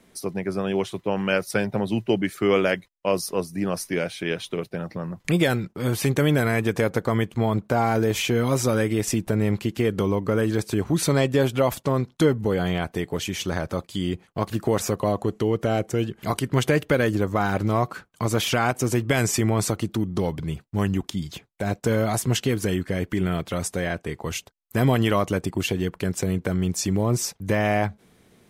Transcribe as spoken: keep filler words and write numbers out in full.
változtatnék ezen a jóslaton, mert szerintem az utóbbi főleg az, az dinasztia esélyes történet lenne. Igen, szinte minden egyetértek, amit mondtál, és azzal egészíteném ki két dologgal. Egyrészt, hogy a huszonegyes drafton több olyan játékos is lehet, aki, aki korszakalkotó, tehát, hogy akit most egy per egyre várnak, az a srác, az egy Ben Simmons, aki tud dobni, mondjuk így. Tehát azt most képzeljük el egy pillanatra azt a játékost. Nem annyira atletikus egyébként szerintem, mint Simmons, de